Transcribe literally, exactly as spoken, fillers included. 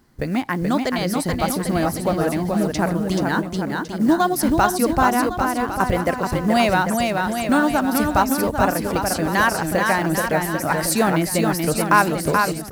a no tener esos espacios nuevos cuando tenemos mucha rutina, no damos espacio para aprender cosas nuevas, no nos damos espacio para reflexionar acerca de nuestras acciones, de nuestros hábitos.